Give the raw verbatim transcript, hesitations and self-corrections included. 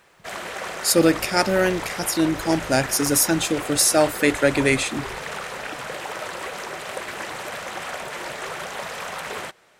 So the cadherin-catenin complex is essential for cell fate regulation.